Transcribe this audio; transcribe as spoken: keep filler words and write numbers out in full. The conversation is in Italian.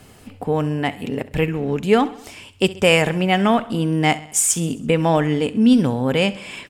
con il preludio e terminano in Si bemolle minore